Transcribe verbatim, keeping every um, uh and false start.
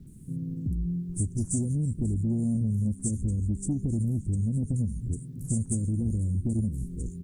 Successivamente le due hanno iniziato a discutere molto animatamente, senza arrivare a un chiarimento.